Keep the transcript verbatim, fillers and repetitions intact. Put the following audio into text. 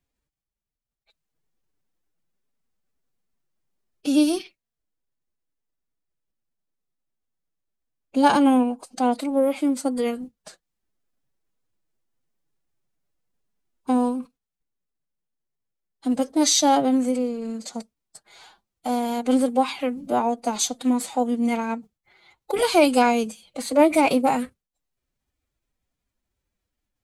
ايه؟ لا، انا كنت على طول بروح يوم صد رد. اه. أنا بتمشى، بنزل شط، آه بنزل بحر، بقعد على الشط مع صحابي بنلعب، كل حاجة عادي. بس برجع ايه بقى؟